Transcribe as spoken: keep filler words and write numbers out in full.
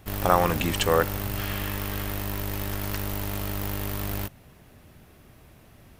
that I want to give to it.